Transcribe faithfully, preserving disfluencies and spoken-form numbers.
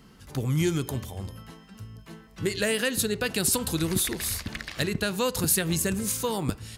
pour mieux me comprendre. Mais l'A R L, ce n'est pas qu'un centre de ressources. Elle est à votre service, elle vous forme,